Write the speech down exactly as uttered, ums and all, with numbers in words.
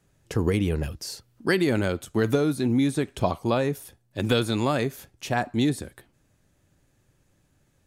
to Radio Notes. Radio Notes, where those in music talk life, and those in life chat music.